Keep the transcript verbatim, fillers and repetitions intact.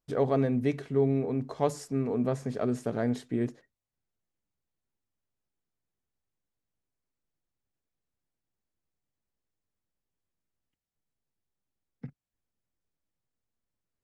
auch an Entwicklung und Kosten und was nicht alles da reinspielt.